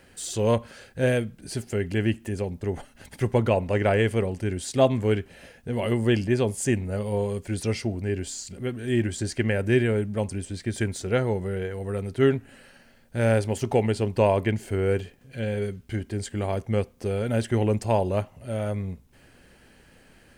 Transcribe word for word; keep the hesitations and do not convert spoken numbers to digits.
Så eh, selvfølgelig viktig sånn pro propagandagreie I forhold til Russland, hvor det var jo veldig sånn sinne og frustrasjon I, Russ I russiske medier og blant russiske synsere over, over denne turen, eh, som også kom liksom dagen før eh, Putin skulle ha et møte, nei, skulle holde en tale. Um,